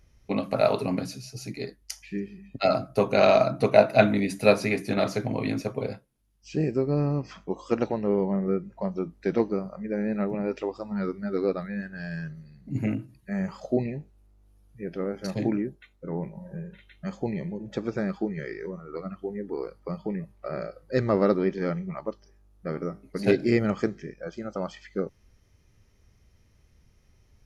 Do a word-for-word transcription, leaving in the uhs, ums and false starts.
unos para otros meses. Así que Sí, sí, sí. nada, toca, toca administrarse y gestionarse como bien se pueda. Sí, toca pues, cogerlas cuando, cuando, cuando te toca. A mí también alguna vez trabajando me ha, me ha tocado también en, Ujú. en junio y otra vez en Sí, julio, pero bueno, eh, en junio, muchas veces en junio y bueno, te tocan en junio, pues, pues en junio. Ah, es más barato irse a ninguna parte, la verdad. Porque sí. y hay menos gente, así no está masificado.